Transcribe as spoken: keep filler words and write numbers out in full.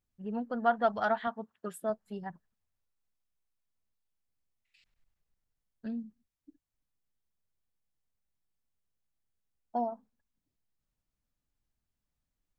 دي ممكن برضه ابقى اروح اخد كورسات فيها. مم. اه.